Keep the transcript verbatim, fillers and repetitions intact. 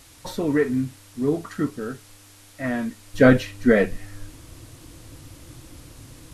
Also written Rogue Trooper and Judge Dredd.